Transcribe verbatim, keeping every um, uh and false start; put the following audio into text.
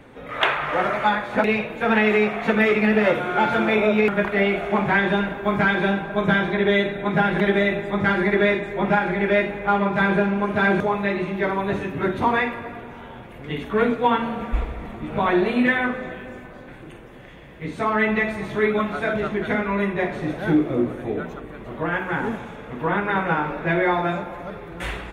Right at the back, seven eighty, seven eighty going to bid. That's seven eighty, eight fifty, one thousand, one thousand, one thousand going to bid, one thousand going to bid, one thousand going to bid, one thousand going to bid, and one thousand, one thousand. One, ladies and gentlemen, this is Plutonic. It's Group one. It's by leader. Its S A R index is three one seven, its maternal index is two oh four. A grand round. A grand round round. There we are then.